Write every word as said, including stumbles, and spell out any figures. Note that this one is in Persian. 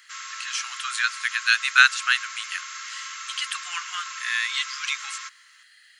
که شما توضیحاتو که دادی بعدش من اینو میگم. اینکه تو قرآن یه جوری گفت